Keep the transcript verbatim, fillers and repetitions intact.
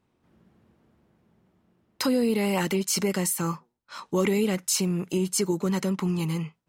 토요일에 아들 집에 가서 월요일 아침 일찍 오곤 하던 복례는